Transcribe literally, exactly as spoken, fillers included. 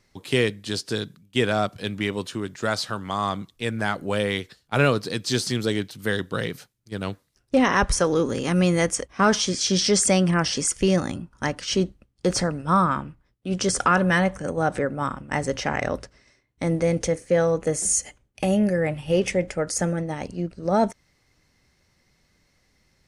kid just to get up and be able to address her mom in that way. I don't know. It's, it just seems like it's very brave, you know? Yeah, absolutely. I mean, that's how she, she's just saying how she's feeling. Like she, it's her mom. You just automatically love your mom as a child. And then to feel this anger and hatred towards someone that you love.